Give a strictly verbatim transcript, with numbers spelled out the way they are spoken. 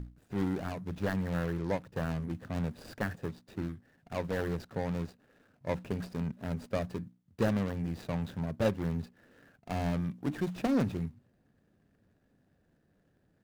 throughout the January lockdown, we kind of scattered to our various corners of Kingston and started demoing these songs from our bedrooms, um, which was challenging.